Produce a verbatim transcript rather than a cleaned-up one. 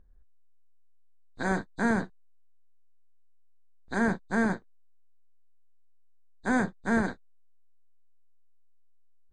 Uh, uh. Uh, uh. Uh, uh.